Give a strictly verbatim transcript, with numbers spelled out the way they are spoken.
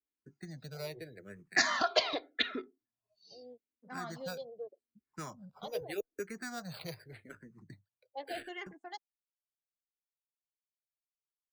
手に受け取られてるんだよ、マジで。ああ、友人どうそう。あ、でも、受け取られてるんだよ、マジで。それ、それ、それ、